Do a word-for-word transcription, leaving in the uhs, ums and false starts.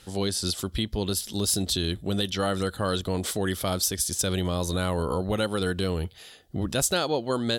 voices for people to listen to when they drive their cars going forty-five, sixty, seventy miles an hour or whatever they're doing. That's not what we're meant